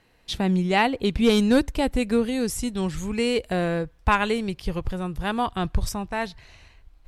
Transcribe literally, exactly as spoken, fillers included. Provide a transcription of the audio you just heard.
familiale. Et puis, il y a une autre catégorie aussi dont je voulais euh, parler, mais qui représente vraiment un pourcentage